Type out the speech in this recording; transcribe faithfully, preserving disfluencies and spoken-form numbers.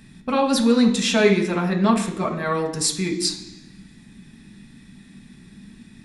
But I was willing to show you that I had not forgotten our old disputes.